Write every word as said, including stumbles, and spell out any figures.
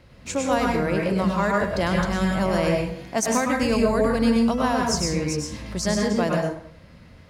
Library in the heart of downtown L A as part of the award-winning Aloud series presented by the